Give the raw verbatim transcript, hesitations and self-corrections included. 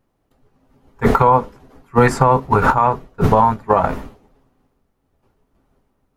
The court result will have the bond right.